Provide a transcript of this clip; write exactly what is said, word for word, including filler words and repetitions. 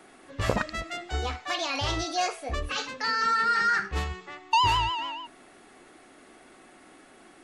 やっぱりオレンジジュース最高。